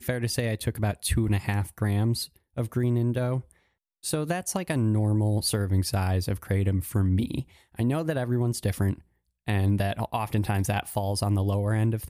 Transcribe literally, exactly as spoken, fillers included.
fair to say I took about two and a half grams of green Indo. So that's like a normal serving size of kratom for me. I know that everyone's different and that oftentimes that falls on the lower end of